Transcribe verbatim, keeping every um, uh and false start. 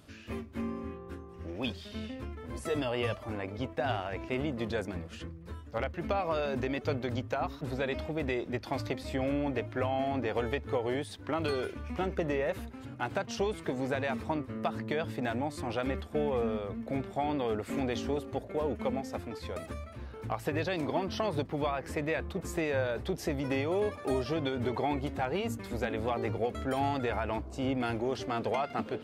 Oui, vous aimeriez apprendre la guitare avec l'élite du jazz manouche. Dans la plupart euh, des méthodes de guitare, vous allez trouver des, des transcriptions, des plans, des relevés de chorus, plein de, plein de P D F, un tas de choses que vous allez apprendre par cœur finalement sans jamais trop euh, comprendre le fond des choses, pourquoi ou comment ça fonctionne. Alors c'est déjà une grande chance de pouvoir accéder à toutes ces, euh, toutes ces vidéos, aux jeux de, de grands guitaristes. Vous allez voir des gros plans, des ralentis, main gauche, main droite, un peu